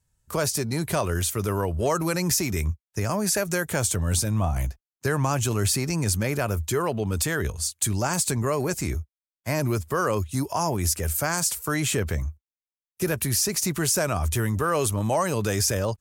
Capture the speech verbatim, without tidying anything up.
Quest did new colors for their award-winning seating. They always have their customers in mind. Their modular seating is made out of durable materials to last and grow with you. And with Burrow, you always get fast, free shipping. Get up to sixty percent off during Burrow's Memorial Day sale